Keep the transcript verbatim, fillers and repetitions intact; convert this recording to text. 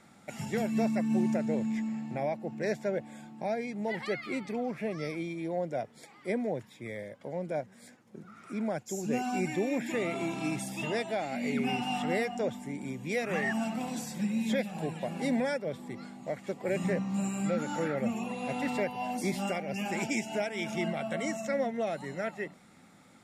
Još dosta puta doći na ovakve predstave, a i moguće i druženje i onda emocije, onda ima tu i duše i, i svega, i svetosti i vjere, sve skupa, i mladosti, pa što reče, ne znam koji ono, a ti se i starosti, i starijih ima, da nisu samo mladi, znači